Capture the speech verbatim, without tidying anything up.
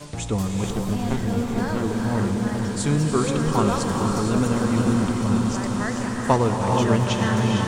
Storm which depended on early morning soon burst upon us with a preliminary wind blast, followed by drenching rain.